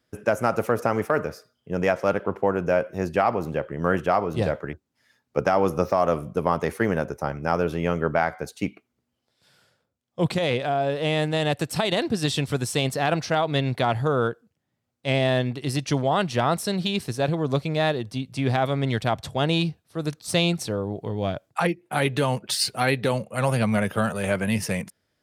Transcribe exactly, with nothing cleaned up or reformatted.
That's not the first time we've heard this. You know, The Athletic reported that his job was in jeopardy. Murray's job was in yeah. jeopardy. But that was the thought of Devontae Freeman at the time. Now there's a younger back that's cheap. Okay, uh, and then at the tight end position for the Saints, Adam Troutman got hurt. And is it Juwan Johnson, Heath? Is that who we're looking at? Do, do you have him in your top twenty for the Saints, or or what? I, I don't. I don't. I don't think I'm going to currently have any Saints